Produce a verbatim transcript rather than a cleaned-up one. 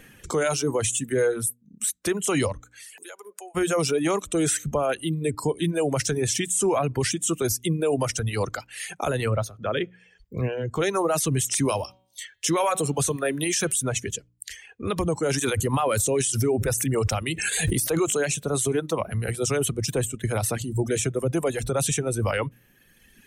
kojarzy właściwie z, z tym, co York. Ja bym powiedział, że York to jest chyba inny, inne umaszczenie Shih Tzu, albo Shih Tzu to jest inne umaszczenie Yorka, ale nie o rasach dalej. Kolejną rasą jest Chihuahua. Chihuahua to chyba są najmniejsze psy na świecie. Na pewno kojarzycie takie małe coś z wyłupiastymi oczami i z tego, co ja się teraz zorientowałem, jak zacząłem sobie czytać tu tych rasach i w ogóle się dowiadywać, jak te rasy się nazywają,